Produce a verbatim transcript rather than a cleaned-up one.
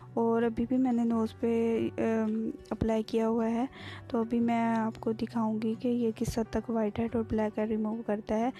और अभी भी मैंने नोज़ पे अप्लाई किया हुआ है। तो अभी मैं आपको दिखाऊंगी कि ये किस हद तक वाइट हेड और ब्लैक हेड रिमूव करता है।